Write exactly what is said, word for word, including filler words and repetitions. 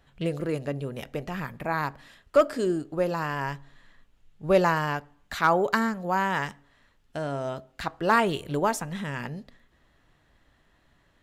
เรียงๆกันอยู่เนี่ยเป็นทหารราบก็คือเวลาเวลาเขาอ้างว่าขับไล่หรือว่าสังหาร